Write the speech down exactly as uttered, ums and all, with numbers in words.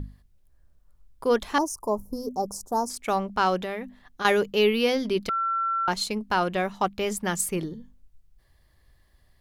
Kothas coffee extra strong powder আৰু Ariel detergent ৱাশ্বিং powder সতেজ নাছিল।